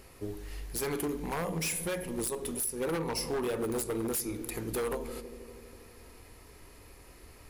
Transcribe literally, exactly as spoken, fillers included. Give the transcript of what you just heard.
زي ما تقول ما مش فاكر بالظبط، بس غالبا مشهور يعني بالنسبه للناس اللي بتحب تقرا.